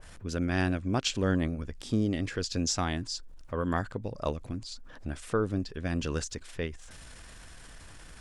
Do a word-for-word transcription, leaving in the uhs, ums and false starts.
He was a man of much learning with a keen interest in science, a remarkable eloquence, and a fervent evangelistic faith.